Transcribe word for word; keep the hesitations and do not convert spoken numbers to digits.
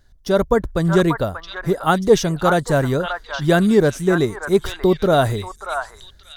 चर्पट पंजरिका हे आद्य शंकराचार्य यांनी रचलेले एक स्तोत्र आहे.